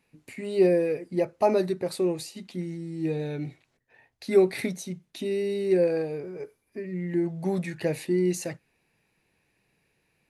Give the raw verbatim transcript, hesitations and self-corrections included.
Puis, heu, il y a pas mal de personnes aussi qui, hem, qui ont critiqué, heu, le goût du café, sa